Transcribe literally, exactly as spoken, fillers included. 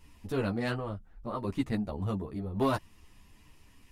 做人要安怎？讲啊，无去天堂好无伊嘛，无啊。